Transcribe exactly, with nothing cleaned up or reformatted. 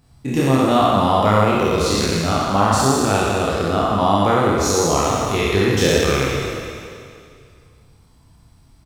വൈവിധ്യമാർന്ന മാമ്പഴങ്ങൾ പ്രദർശിപ്പിക്കുന്ന മൺസൂൺ കാലത്ത് നടക്കുന്ന മാമ്പഴ ഉത്സവമാണ് ഏറ്റവും ജനപ്രിയം.